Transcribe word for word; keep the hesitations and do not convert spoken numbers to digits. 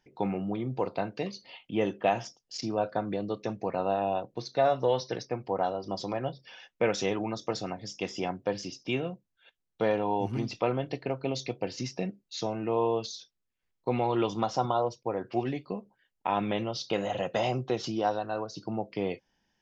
como muy importantes y el cast sí va cambiando temporada, pues cada dos, tres temporadas más o menos, pero sí hay algunos personajes que sí han persistido, pero Ujú. principalmente creo que los que persisten son los como los más amados por el público, a menos que de repente sí hagan algo así como que